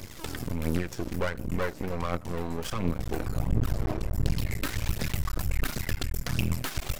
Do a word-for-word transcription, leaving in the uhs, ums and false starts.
I'm gonna get to back back to the locker room or something like that.